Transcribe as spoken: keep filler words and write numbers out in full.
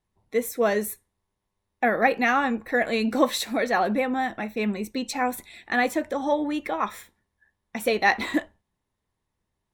This was, or right now I'm currently in Gulf Shores, Alabama, at my family's beach house, and I took the whole week off. I say that